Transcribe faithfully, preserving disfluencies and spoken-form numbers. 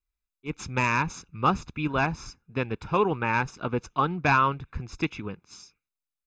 Its mass must be less than the total mass of its unbound constituents.